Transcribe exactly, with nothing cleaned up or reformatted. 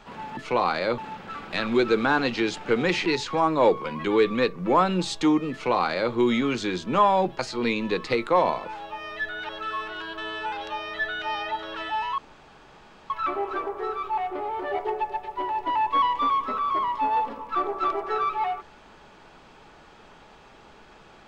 flyer, and with the manager's permission, is swung open to admit one student flyer who uses no gasoline to take off.